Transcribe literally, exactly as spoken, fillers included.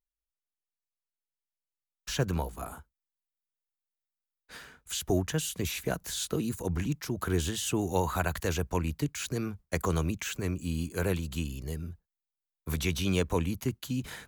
Przedmowa. Współczesny świat stoi w obliczu kryzysu o charakterze politycznym, ekonomicznym i religijnym. W dziedzinie polityki